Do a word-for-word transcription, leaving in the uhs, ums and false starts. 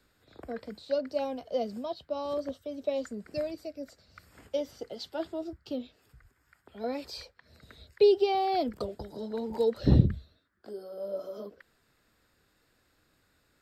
Or catch jug down as much balls as fifty fast in thirty seconds is as possible as it can. Alright. Begin! Go, go, go, go, go. Go.